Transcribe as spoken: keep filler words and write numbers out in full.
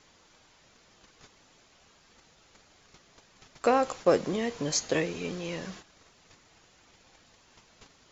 как поднять настроение